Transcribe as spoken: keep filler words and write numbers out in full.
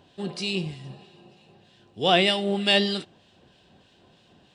ويوم القيامة